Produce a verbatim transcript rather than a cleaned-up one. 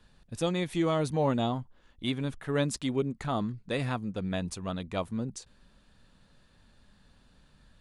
It's only a few hours more now. Even if Kerensky wouldn't come, they haven't the men to run a government.